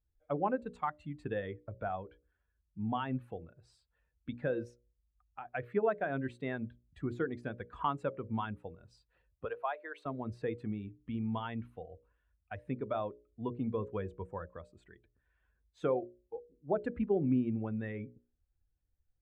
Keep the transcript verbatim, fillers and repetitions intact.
I wanted to talk to you today about mindfulness because I feel like I understand to a certain extent the concept of mindfulness. But if I hear someone say to me, be mindful, I think about looking both ways before I cross the street. So what do people mean when they